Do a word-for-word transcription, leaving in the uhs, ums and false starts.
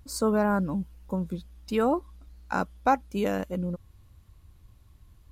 soberano convirtió a Partia en una